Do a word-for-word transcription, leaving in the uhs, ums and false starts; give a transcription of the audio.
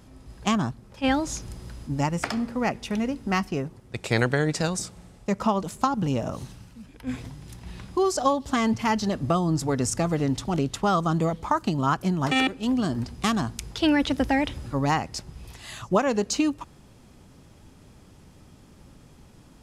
Anna. Tales. That is incorrect. Trinity. Matthew. The Canterbury Tales? They're called Fablio. Whose old Plantagenet bones were discovered in twenty twelve under a parking lot in Leicester, England? Anna. King Richard the Third. Correct. What are the two